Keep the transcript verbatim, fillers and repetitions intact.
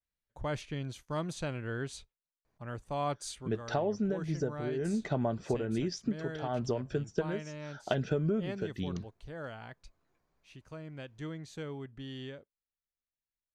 questions from senators on our thoughts regarding Mit Tausenden dieser Brillen kann man vor der nächsten totalen Sonnenfinsternis ein Vermögen verdienen. She claimed that doing so would be